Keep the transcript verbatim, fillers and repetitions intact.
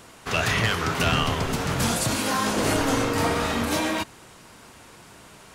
The hammer down.